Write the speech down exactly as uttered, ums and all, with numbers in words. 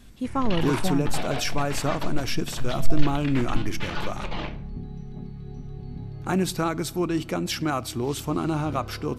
wo ich zuletzt als Schweißer auf einer Schiffswerft in Malmö angestellt war. Eines Tages wurde ich ganz schmerzlos von einer herabstürzenden